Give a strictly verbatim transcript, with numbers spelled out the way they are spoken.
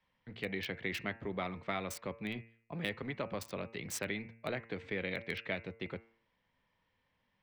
Kérdésekre is megpróbálunk választ kapni, amelyek a mi tapasztalataink szerint a legtöbb félreértést keltették a